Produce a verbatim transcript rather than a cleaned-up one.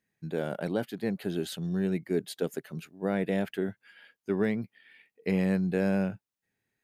and, uh, I left it in 'cause there's some really good stuff that comes right after the ring, and, uh